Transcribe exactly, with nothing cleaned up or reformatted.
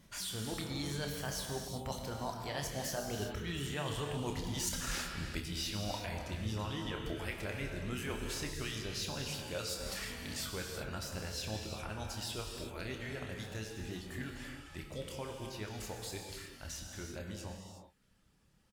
se mobilise face au comportement irresponsable de plusieurs automobilistes. Une pétition a été mise en ligne pour réclamer des mesures de sécurisation efficaces. Ils souhaitent l'installation de ralentisseurs pour réduire la vitesse des véhicules, des contrôles routiers renforcés, ainsi que la mise en